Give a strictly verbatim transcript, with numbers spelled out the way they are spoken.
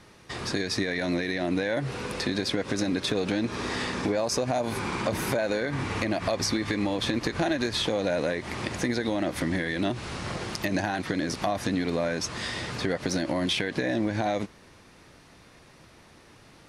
So you see a young lady on there to just represent the children. We also have a feather in an upsweeping motion to kind of just show that like things are going up from here, you know? And the handprint is often utilized to represent Orange Shirt Day. And we have